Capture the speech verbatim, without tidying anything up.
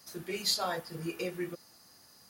the B-side to the Everybody